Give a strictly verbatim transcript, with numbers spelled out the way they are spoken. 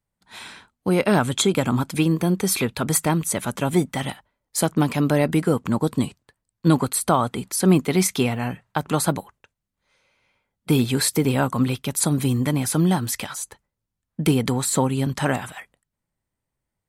Och är övertygad om att vinden till slut har bestämt sig för att dra vidare så att man kan börja bygga upp något nytt, något stadigt som inte riskerar att blåsa bort. Det är just i det ögonblicket som vinden är som lömskast. Det är då sorgen tar över.